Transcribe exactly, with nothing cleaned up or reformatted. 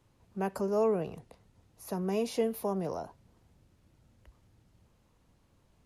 Maclaurin summation formula